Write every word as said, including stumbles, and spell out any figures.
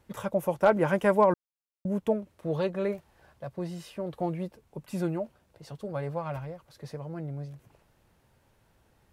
ultra confortable, il n'y a rien qu'à voir le bouton pour régler la position de conduite aux petits oignons. Et surtout, on va aller voir à l'arrière parce que c'est vraiment une limousine.